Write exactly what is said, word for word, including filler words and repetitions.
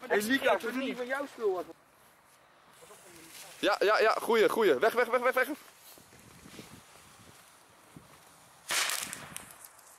Hé Mika, ik niet van jou spul wat. Ja, ja, ja, goeie, goeie. Weg, weg, weg, weg, weg.